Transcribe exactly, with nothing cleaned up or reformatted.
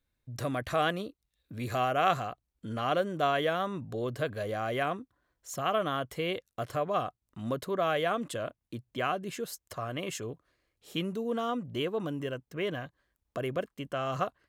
धमठानि, विहाराः नालन्दायां बोधगयायां, सारनाथे अथवा मथुरायां च इत्यादिषु स्थानेषु हिन्दूनां देवमन्दिरत्वेन परिवर्तिताः